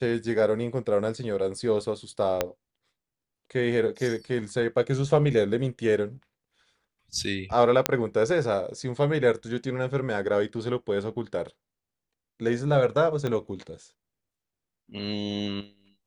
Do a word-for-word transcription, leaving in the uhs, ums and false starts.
Entonces llegaron y encontraron al señor ansioso, asustado, que dijeron que, que él sepa que sus familiares le mintieron. Sí. Ahora la pregunta es esa, si un familiar tuyo tiene una enfermedad grave y tú se lo puedes ocultar, ¿le dices la verdad o se lo ocultas? Mm,